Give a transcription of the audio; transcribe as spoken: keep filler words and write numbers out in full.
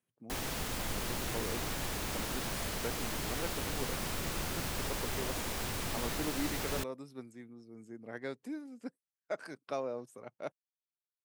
تموت قوي أوي، باكل باكل باسبور بطل كده بس عملت له بإيدي كده اللي هو دوس بنزين، دوس بنزين راح جاي قوي أوي بصراحة.